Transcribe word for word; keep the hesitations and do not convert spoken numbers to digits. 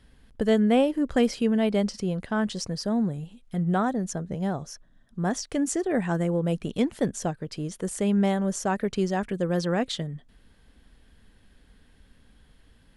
But then they who place human identity in consciousness only, and not in something else, must consider how they will make the infant Socrates the same man with Socrates after the resurrection.